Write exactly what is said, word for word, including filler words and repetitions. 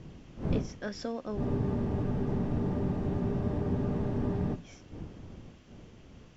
It's also a